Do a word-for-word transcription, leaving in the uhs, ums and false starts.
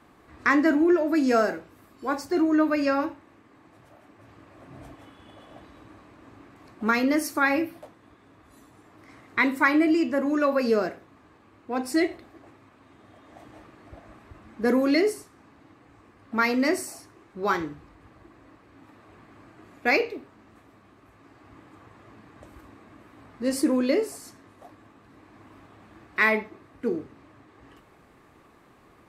And the rule over here. What's the rule over here? Minus five. And finally the rule over here. What's it? The rule is minus one. Right? This rule is add two.